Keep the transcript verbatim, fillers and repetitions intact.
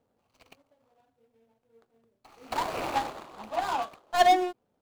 I didn't